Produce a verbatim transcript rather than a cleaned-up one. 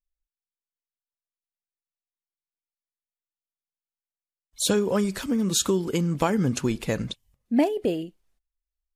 So, are you coming on the school environment weekend? Maybe.